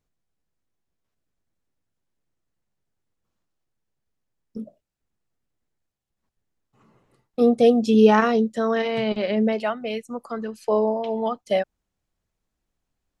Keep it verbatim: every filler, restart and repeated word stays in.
Entendi. Ah, então é, é melhor mesmo quando eu for a um hotel.